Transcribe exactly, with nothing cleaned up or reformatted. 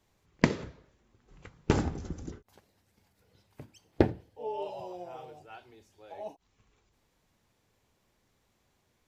Oh, how is that mislead? Oh.